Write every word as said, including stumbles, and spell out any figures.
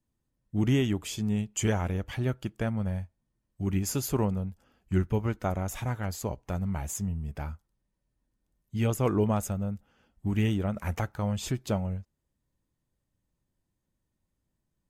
우리의 육신이 죄 아래에 팔렸기 때문에 우리 스스로는 율법을 따라 살아갈 수 없다는 말씀입니다. 이어서 로마서는 우리의 이런 안타까운 실정을